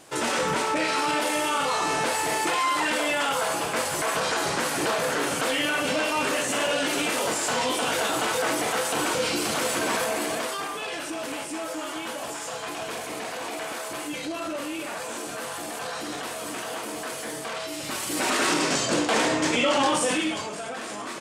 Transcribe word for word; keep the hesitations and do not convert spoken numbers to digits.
Y no vamos a seguir.